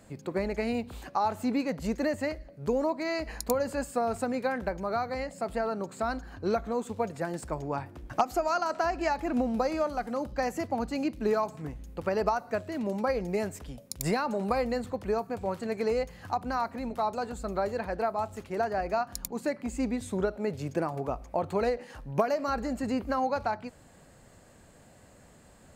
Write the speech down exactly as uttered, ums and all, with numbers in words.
तो कहीं ना कहीं आरसीबी के जीतने से दोनों के थोड़े से समीकरण डगमगा गए। सबसे ज़्यादा नुकसान लखनऊ सुपर जायंट्स का हुआ है। अब सवाल आता है कि आखिर मुंबई और लखनऊ कैसे पहुंचेंगी प्लेऑफ में। तो पहले बात करते हैं मुंबई इंडियंस की। जी हाँ, मुंबई इंडियंस को प्लेऑफ में पहुंचने के लिए अपना आखिरी मुकाबला जो सनराइजर हैदराबाद से खेला जाएगा उसे किसी भी सूरत में जीतना होगा और थोड़े बड़े मार्जिन से जीतना होगा ताकि